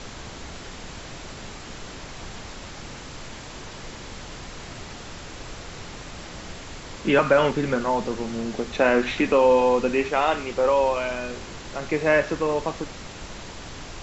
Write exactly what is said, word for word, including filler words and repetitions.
Sì, vabbè, è un film noto comunque, cioè è uscito da dieci anni, però eh, anche se è stato fatto